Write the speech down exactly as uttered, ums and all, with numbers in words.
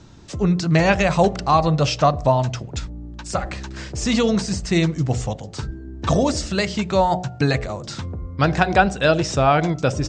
und mehrere Hauptadern der Stadt waren tot. Zack. Sicherungssystem überfordert. Großflächiger Blackout. Man kann ganz ehrlich sagen, das ist